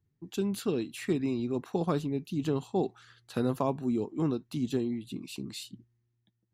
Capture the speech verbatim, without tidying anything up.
侦测确定一个破坏性的地震后，才能发布有用的地震预警信息。